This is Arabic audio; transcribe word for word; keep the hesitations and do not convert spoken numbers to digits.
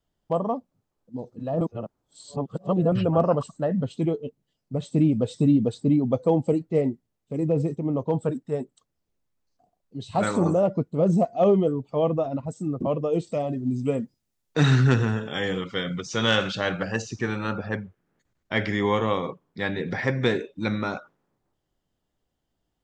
مره م- اللعيبه خطابي ده اللي مره بشوف لعيب بشتري بشتريه بشتريه بشتريه وبكون فريق تاني، الفريق ده زهقت منه اكون فريق تاني. مش حاسس فاهم ان انا قصدي. كنت بزهق قوي من الحوار ده، انا حاسس ان الحوار ده قشطه يعني بالنسبه لي. ايوه انا فاهم، بس انا مش عارف، بحس كده ان انا بحب اجري ورا، يعني بحب لما